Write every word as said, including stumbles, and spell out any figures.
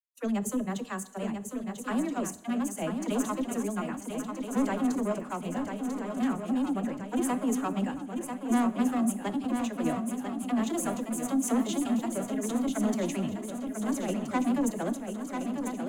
Thrilling episode of Magic Cast. I am your host, and I must say, today's topic is a real knockout. We're diving into the world of Krav Maga. Now, you may be wondering, what exactly is Krav Maga? Now, my friends, let me paint a picture for you. Imagine a self-defense system so efficient and effective that it originated from military training. That's right, Krav Maga was developed